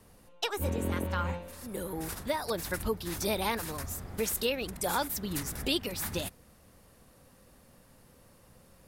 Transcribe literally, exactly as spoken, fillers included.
It was a disaster. No, that one's for poking dead animals. For scaring dogs, we use bigger sticks.